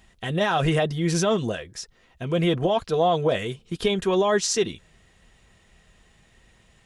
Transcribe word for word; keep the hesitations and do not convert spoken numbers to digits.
and now he had to use his own legs, and when he had walked a long way, he came to a large city.